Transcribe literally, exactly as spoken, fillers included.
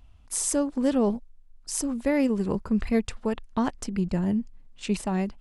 So little, so very little compared to what ought to be done, she sighed.